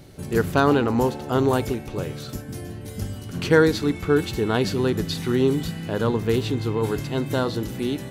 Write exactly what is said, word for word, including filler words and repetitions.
They are found in a most unlikely place. Precariously perched in isolated streams at elevations of over ten thousand feet,